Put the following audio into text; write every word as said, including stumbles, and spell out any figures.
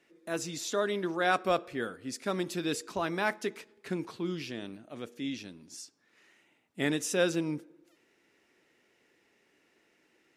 as he's starting to wrap up here, he's coming to this climactic conclusion of Ephesians. And it says in